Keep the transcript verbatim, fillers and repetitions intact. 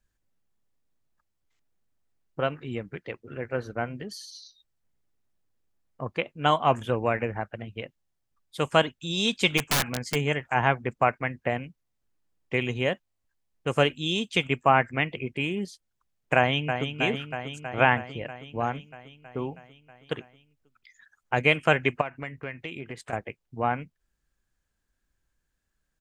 from E M P table. Let us run this. Okay, now observe what is happening here. So for each department, say here I have department ten till here. So for each department, it is trying, trying to give trying, rank trying, here. Trying, one, trying, two, trying, three. Again for department twenty, it is starting. One,